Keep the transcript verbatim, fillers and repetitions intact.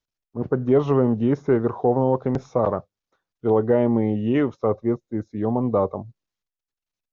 Мы поддерживаем действия Верховного комиссара, прилагаемые ею в соответствии с ее мандатом.